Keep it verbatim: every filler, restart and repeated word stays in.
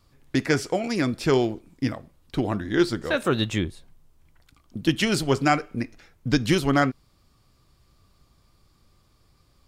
Because only until, you know, two hundred years ago. Except for the Jews. The Jews was not, the Jews were not